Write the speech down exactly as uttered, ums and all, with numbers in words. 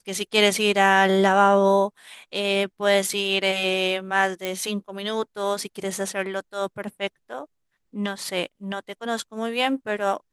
que si quieres ir al lavabo, eh, puedes ir eh, más de cinco minutos, si quieres hacerlo todo perfecto. No sé, no te conozco muy bien, pero